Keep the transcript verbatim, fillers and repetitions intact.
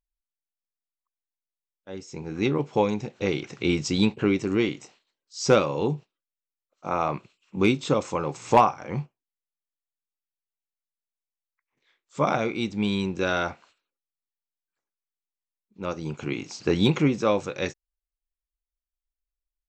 I think zero point eight is the increase rate. So, um, which of the five? Five, it means uh, not increase. The increase of S